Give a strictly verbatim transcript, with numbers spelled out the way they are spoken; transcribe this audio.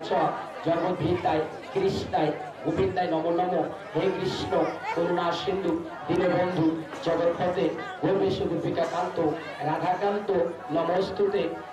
জগদ্ধিতায় কৃষ্ণায় গোবিন্দায় নম নম। হে কৃষ্ণ করুণা সিন্ধু দীনবন্ধু জগৎপতে গোপেশ গোপিকা কান্ত রাধাকান্ত নমস্তুতে।